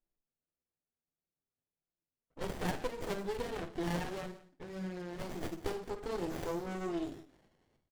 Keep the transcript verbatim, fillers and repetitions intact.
Estaba pensando ir a la playa, mm, necesito un poco de sol.